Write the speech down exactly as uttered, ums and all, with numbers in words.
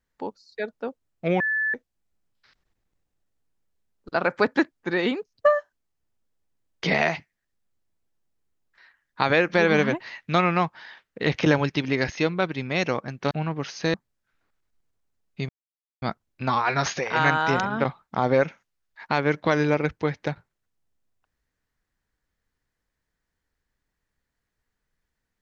pues, ¿cierto? Un- La respuesta es treinta. ¿Qué? A ver, espera, espera, espera. ¿What? No, no, no. Es que la multiplicación va primero. Entonces, uno por cero. Y... ma- No, no sé, no Ah, entiendo. A ver, a ver cuál es la respuesta.